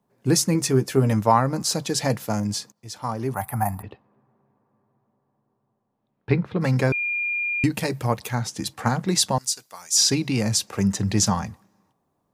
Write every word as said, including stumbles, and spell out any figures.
Listening to it through an environment such as headphones is highly recommended. Pink Flamingo U K podcast is proudly sponsored by C D S Print and Design.